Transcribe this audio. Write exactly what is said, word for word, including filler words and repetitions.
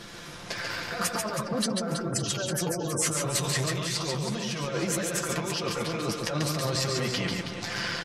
Как странно, Путин завершается образ высокотехнологического будущего и советского прошлого, в которое давно стало силовики.